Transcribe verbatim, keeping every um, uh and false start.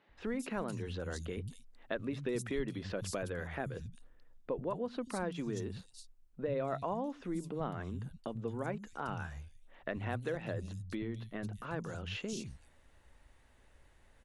Three calendars at our gate. At least they appear to be such by their habit. But what will surprise you is, they are all three blind of the right eye, and have their heads, beards, and eyebrows shaved.